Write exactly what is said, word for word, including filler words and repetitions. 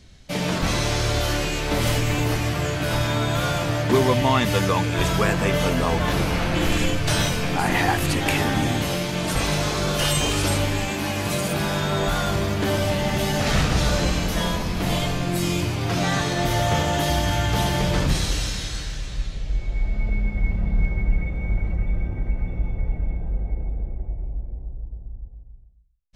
We'll remind the Longers where they belong. I have to kill you.